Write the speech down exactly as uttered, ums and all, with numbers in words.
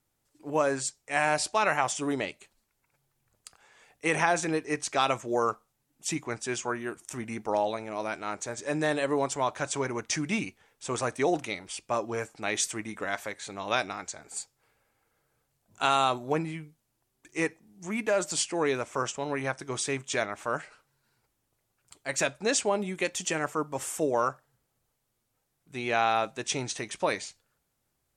was uh, Splatterhouse, the remake. It has in it its God of War sequences where you're three D brawling and all that nonsense. And then every once in a while it cuts away to a two D. So it's like the old games, but with nice three D graphics and all that nonsense. Uh, when you... It redoes the story of the first one where you have to go save Jennifer. Except in this one, you get to Jennifer before the uh, the change takes place.